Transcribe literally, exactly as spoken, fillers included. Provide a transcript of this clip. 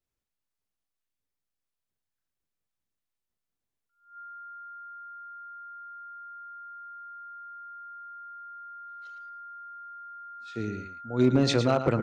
Sí, muy mencionada, pero